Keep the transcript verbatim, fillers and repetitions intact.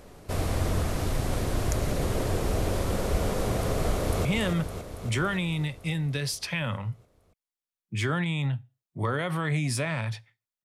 Him journeying in this town, journeying wherever he's at,